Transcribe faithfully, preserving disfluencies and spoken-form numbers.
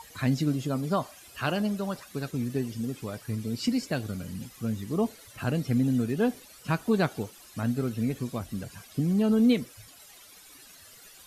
간식을 주시면서 다른 행동을 자꾸 자꾸 유도해 주시는 게 좋아요. 그 행동이 싫으시다 그러면요. 그런 식으로 다른 재밌는 놀이를 자꾸 자꾸 만들어 주는 게 좋을 것 같습니다. 자, 김연우님.